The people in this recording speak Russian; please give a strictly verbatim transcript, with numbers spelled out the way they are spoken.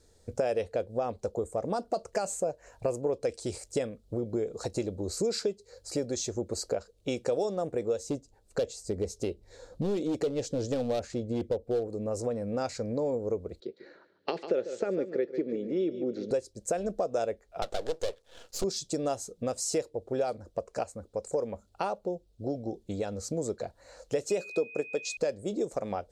В комментариях, как вам такой формат подкаста, разбор таких тем вы бы хотели бы услышать в следующих выпусках и кого нам пригласить в качестве гостей. Ну и, конечно, ждем ваши идеи по поводу названия нашей новой рубрики. Автор самой креативной идеи будет ждать специальный подарок от Agotech. Слушайте нас на всех популярных подкастных платформах Apple, Google и Яндекс.Музыка. Для тех, кто предпочитает видеоформат,